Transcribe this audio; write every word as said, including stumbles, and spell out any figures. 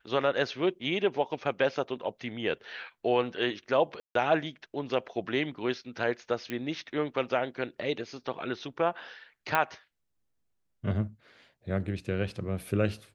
sondern es wird jede Woche verbessert und optimiert. Und äh, ich glaube, da liegt unser Problem größtenteils, dass wir nicht irgendwann sagen können, ey, das ist doch alles super. Cut. Aha. Ja, gebe ich dir recht, aber vielleicht